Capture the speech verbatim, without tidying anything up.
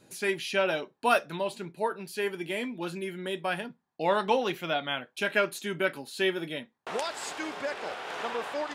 save shutout, but the most important save of the game wasn't even made by him. Or a goalie for that matter. Check out Stu Bickle, save of the game. Watch Stu Bickle, number forty.